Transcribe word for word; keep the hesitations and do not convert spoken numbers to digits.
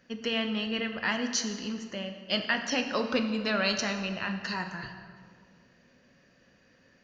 their negative attitude instead and attacked openly the right-wing Ankara.